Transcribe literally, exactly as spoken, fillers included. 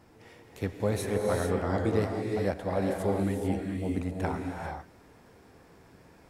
che può essere paragonabile alle attuali forme di mobilità.